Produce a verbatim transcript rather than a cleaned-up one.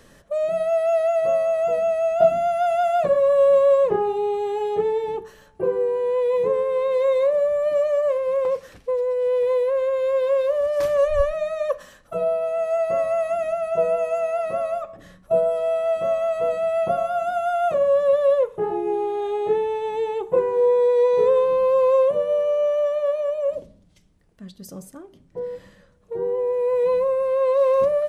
Page deux cent cinq.